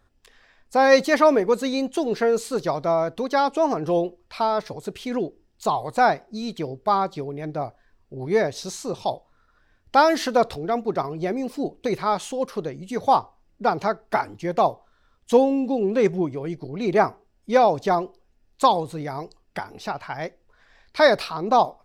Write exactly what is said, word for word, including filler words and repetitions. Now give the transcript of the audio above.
在介绍美国之音纵深视角的独家专访中，他首次披露，早在一九八九年的五月十四号，当时的统战部长严明富对他说出的一句话，让他感觉到中共内部有一股力量要将赵紫阳赶下台。他也谈到，